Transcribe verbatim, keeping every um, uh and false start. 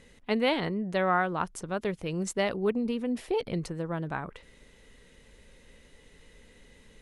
And then there are lots of other things that wouldn't even fit into the runabout.